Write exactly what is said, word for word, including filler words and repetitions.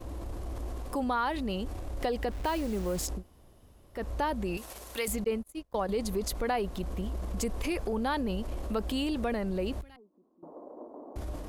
ਕੁਮਾਰ ਨੇ ਕਲਕੱਤਾ ਯੂਨੀਵਰਸਿਟੀ, ਕੱਲਕੱਤਾ ਦੇ presidency college ਵਿੱਚ ਪੜ੍ਹਾਈ ਕੀਤੀ, ਜਿੱਥੇ ਉਨ੍ਹਾਂ ਨੇ ਵਕੀਲ ਬਣਨ ਲਈ ਪੜ੍ਹਾਈ ਕੀਤੀ।